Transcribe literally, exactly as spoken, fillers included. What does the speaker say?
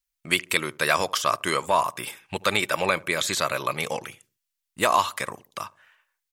Vikkelyyttä ja hoksaa työ vaati, mutta niitä molempia sisarellani oli. Ja ahkeruutta.